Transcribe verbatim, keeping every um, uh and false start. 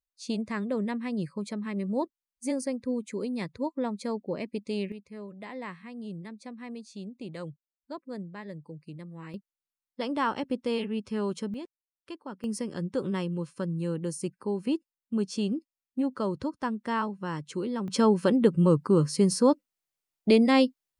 chín tháng đầu năm hai nghìn không trăm hai mươi mốt, riêng doanh thu chuỗi nhà thuốc Long Châu của ép pê tê Retail đã là hai nghìn năm trăm hai mươi chín tỷ đồng, gấp gần ba lần cùng kỳ năm ngoái. Lãnh đạo ép pê tê Retail cho biết, kết quả kinh doanh ấn tượng này một phần nhờ đợt dịch covid mười chín, nhu cầu thuốc tăng cao và chuỗi Long Châu vẫn được mở cửa xuyên suốt. Đến nay,